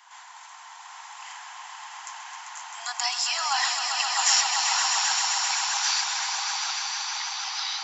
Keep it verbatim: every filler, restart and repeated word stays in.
Надоело и пошло.